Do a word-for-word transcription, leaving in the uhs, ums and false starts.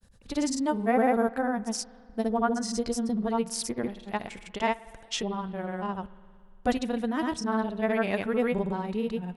It is no rare occurrence that one's citizen white spirit after death should wander about, but even that is not a very agreeable idea.